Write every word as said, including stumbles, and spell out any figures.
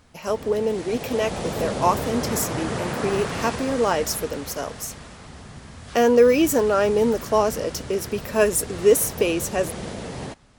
help women reconnect with their authenticity and create happier lives for themselves. And the reason I'm in the closet is because this space has